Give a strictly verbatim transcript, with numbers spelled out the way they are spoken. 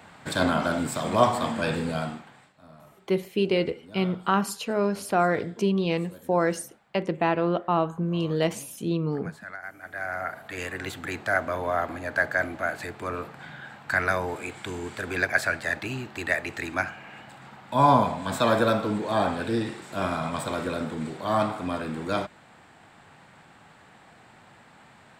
dan insyaallah sampai dengan defeated an Austro-Sardinian force at the Battle of Millesimo. Kesalahan ada dirilis berita bahwa menyatakan Pak Saiful kalau itu terbilang asal jadi tidak diterima. Oh, masalah jalan tumbuhan. Jadi uh, masalah jalan tumbuhan kemarin juga